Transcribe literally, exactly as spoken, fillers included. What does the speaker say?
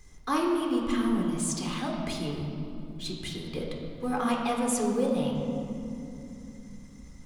I may be powerless to help you, she pleaded, were I ever so willing.